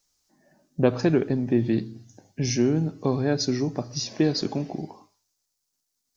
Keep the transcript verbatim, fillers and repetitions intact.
D'après le M V V, jeunes auraient à ce jour participé à ce concours.